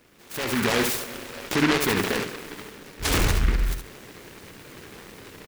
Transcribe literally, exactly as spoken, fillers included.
Fuzzy guys, pretty much anything.